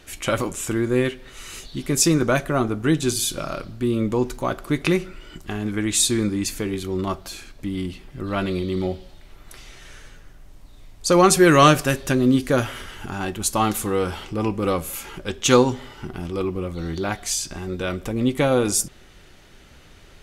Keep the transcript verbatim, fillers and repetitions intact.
I've traveled through there. You can see in the background the bridge is uh, being built quite quickly, and very soon these ferries will not be running anymore. So once we arrived at Tanganyika, uh, it was time for a little bit of a chill, a little bit of a relax, and um, Tanganyika is